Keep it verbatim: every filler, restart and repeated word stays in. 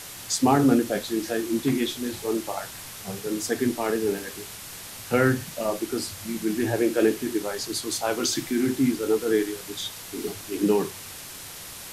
smart manufacturing side, integration is one part. Uh, then the second part is analytics. Third, uh, because we will be having connected devices, so cyber security is another area which you know, we ignored.